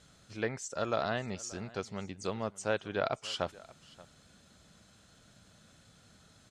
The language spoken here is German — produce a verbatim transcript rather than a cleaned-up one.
sich längst alle einig sind, dass man die Sommerzeit wieder abschafft.